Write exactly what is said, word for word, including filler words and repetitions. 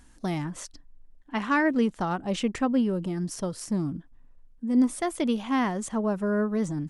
Last, I hardly thought I should trouble you again so soon. The necessity has, however, arisen.